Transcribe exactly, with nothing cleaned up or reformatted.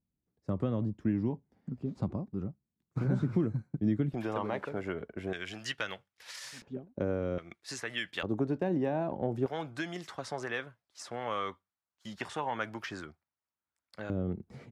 C'est un peu un ordi de tous les jours. Ok, sympa déjà. Ouais, c'est cool. Une école qui me donne un Mac, je, je, je ne dis pas non. Pire. Euh, c'est ça, il y a eu pire. Donc au total, il y a environ deux mille trois cents élèves qui, sont, euh, qui, qui reçoivent un MacBook chez eux. Euh,